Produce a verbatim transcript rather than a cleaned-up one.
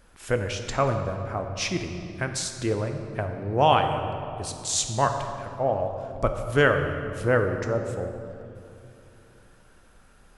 Finish telling them how cheating and stealing and lying isn't smart at all, but very, very dreadful.